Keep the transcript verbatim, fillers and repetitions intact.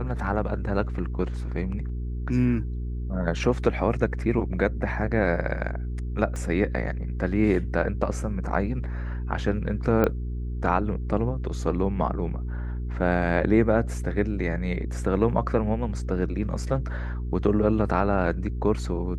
قلنا تعالى بقى اديها لك في الكورس، فاهمني. امم آه، شفت الحوار ده كتير وبجد حاجة لا سيئة. يعني انت ليه، انت انت اصلا متعين عشان انت تعلم الطلبة توصل لهم معلومة، فليه بقى تستغل، يعني تستغلهم اكتر ما هم مستغلين اصلا، وتقول له يلا تعالى اديك كورس